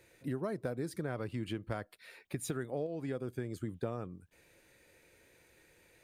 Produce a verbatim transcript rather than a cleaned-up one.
You're right. That is going to have a huge impact considering all the other things we've done.